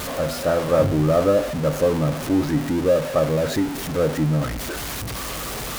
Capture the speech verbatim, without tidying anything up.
està regulada de forma positiva per l'àcid retinoic.